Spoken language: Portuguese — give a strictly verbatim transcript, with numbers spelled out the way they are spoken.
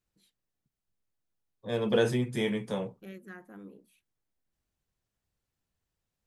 É no Brasil inteiro, então. Exatamente.